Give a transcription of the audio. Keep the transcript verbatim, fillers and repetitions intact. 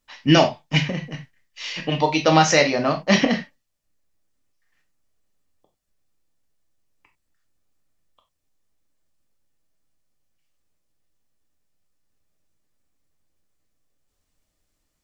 No, un poquito más serio, ¿no?